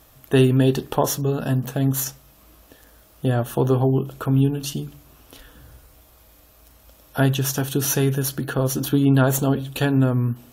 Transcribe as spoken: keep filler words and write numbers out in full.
they made it possible, and thanks yeah, for the whole community. I just have to say this because it's really nice now you can um,